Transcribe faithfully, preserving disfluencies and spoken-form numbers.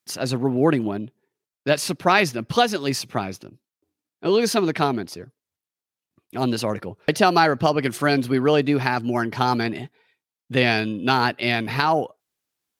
as a rewarding one that surprised them, pleasantly surprised them. Now look at some of the comments here on this article. I tell my Republican friends we really do have more in common than not, and how